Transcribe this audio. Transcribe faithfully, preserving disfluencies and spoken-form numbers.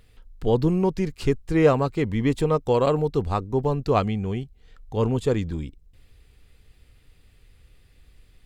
পদোন্নতির ক্ষেত্রে আমাকে বিবেচনা করার মতো ভাগ্যবান তো আমি নই। কর্মচারী দুই